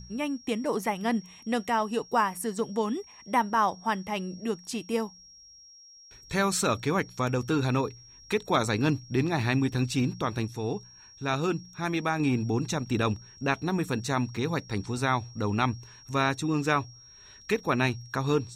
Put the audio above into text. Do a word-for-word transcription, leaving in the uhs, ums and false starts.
nhanh tiến độ giải ngân, nâng cao hiệu quả sử dụng vốn, đảm bảo hoàn thành được chỉ tiêu. Theo Sở Kế hoạch và Đầu tư Hà Nội, kết quả giải ngân đến ngày hai mươi tháng chín toàn thành phố là hơn hai mươi ba nghìn bốn trăm tỷ đồng, đạt năm mươi phần trăm kế hoạch thành phố giao đầu năm và trung ương giao. Kết quả này cao hơn